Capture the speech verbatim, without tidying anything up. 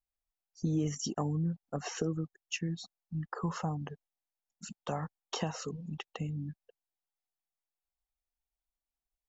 He is the owner of Silver Pictures and co-founder of Dark Castle Entertainment.